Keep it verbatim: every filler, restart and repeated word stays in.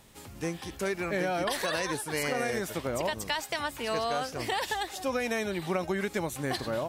電気トイレの電気つかないですね。つかないですとかよ。チカチカしてますよ。人がいないのにブランコ揺れてますねとかよ。